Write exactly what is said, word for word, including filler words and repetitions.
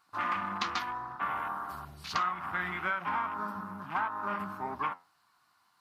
Something that happened, happened for the